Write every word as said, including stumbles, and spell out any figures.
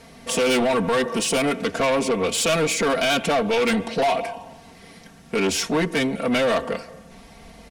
Say they want to break the Senate because of a sinister anti-voting plot that is sweeping America.